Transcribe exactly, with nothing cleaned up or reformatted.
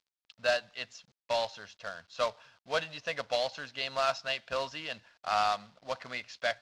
that it's Balser's turn. So what did you think of Balser's game last night, Pilsy, and um, what can we expect